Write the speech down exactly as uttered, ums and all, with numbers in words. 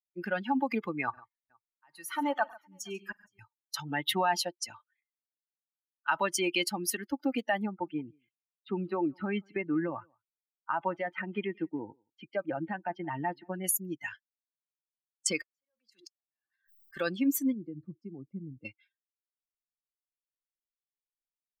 그런 현복이를 보며 아주 사내다 듬직하며 정말 좋아하셨죠. 아버지에게 점수를 톡톡히 딴 현복인 종종 저희 집에 놀러와 아버지와 장기를 두고 직접 연탄까지 날라주곤 했습니다. 제가 그런 힘쓰는 일은 돕지 못했는데